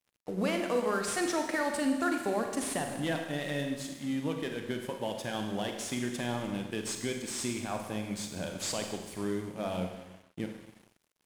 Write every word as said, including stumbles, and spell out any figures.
A win over Central Carrollton, thirty-four to seven. Yeah, and, and you look at a good football town like Cedartown, and it's good to see how things have cycled through. Uh, you know,